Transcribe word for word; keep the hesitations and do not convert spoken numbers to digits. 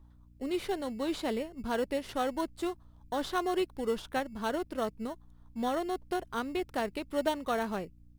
ঊনিশশো নব্বই সালে ভারতের সর্বোচ্চ অসামরিক পুরস্কার ভারতরত্ন মরণোত্তর আম্বেদকরকে প্রদান করা হয়।